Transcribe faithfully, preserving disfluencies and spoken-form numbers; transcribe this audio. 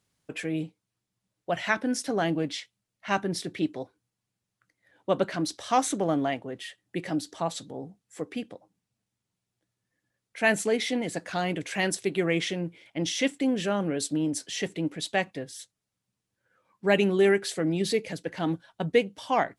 poetry, what happens to language happens to people. What becomes possible in language becomes possible for people. Translation is a kind of transfiguration, and shifting genres means shifting perspectives. Writing lyrics for music has become a big part